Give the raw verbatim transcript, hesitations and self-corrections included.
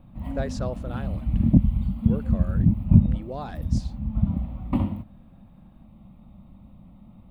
thyself an island. Work hard, be wise.